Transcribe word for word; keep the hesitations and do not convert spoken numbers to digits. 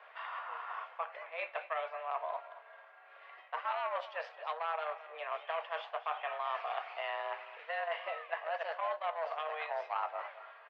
I fucking hate the frozen level. The hot level's just a lot of, you know, don't touch the fucking lava. Yeah. The, the, the cold level's always cold lava.